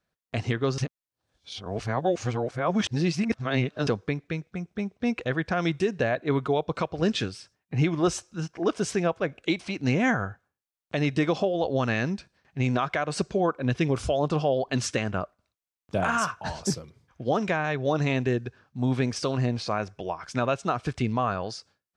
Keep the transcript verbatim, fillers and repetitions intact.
And here goes so pink, pink, pink, pink, pink. Every time he did that, it would go up a couple inches. And he would lift, lift this thing up like eight feet in the air. And he'd dig a hole at one end, and he'd knock out a support, and the thing would fall into the hole and stand up. That's ah! awesome. One guy, one-handed, moving Stonehenge-sized blocks. Now, that's not fifteen miles,